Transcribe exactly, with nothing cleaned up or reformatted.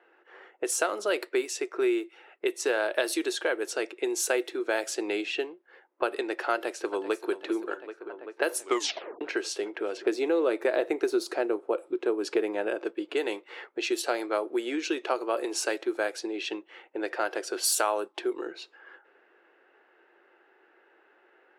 It sounds like basically it's, uh, as you described, it's like in situ vaccination, but in the context of a liquid tumor. That's interesting to us because, you know, like I think this was kind of what Uta was getting at at the beginning when she was talking about, we usually talk about in situ vaccination in the context of solid tumors.